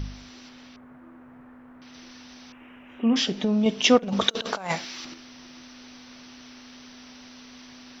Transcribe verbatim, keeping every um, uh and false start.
Слушай, ты у меня черным кто такая?